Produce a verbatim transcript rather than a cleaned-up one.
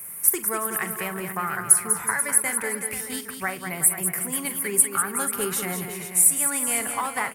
mostly grown on family farms, who harvest them during peak ripeness and clean and freeze on location, sealing in all that